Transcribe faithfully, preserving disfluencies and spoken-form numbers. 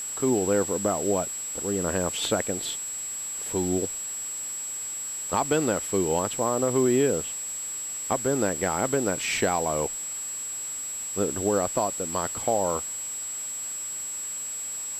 cool there for about, what, three and a half seconds. Fool. I've been that fool. That's why I know who he is. I've been that guy. I've been that shallow. Where I thought that my car